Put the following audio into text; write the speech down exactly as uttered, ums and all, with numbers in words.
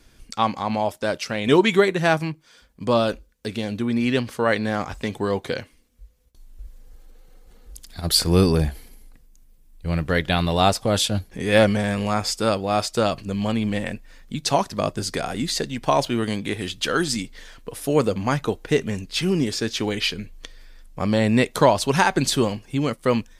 I'm I'm off that train. It would be great to have him, but again, do we need him for right now? I think we're okay. Absolutely. You want to break down the last question? Yeah, man. Last up, last up. The money man. You talked about this guy. You said you possibly were going to get his jersey before the Michael Pittman Junior situation. My man Nick Cross. What happened to him? He went from